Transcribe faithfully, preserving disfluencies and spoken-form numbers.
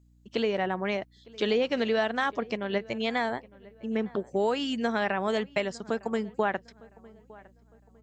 y que le diera la moneda. Yo le dije que no le iba a dar nada porque no le tenía nada y me empujó y nos agarramos del pelo. Eso fue como en cuarto.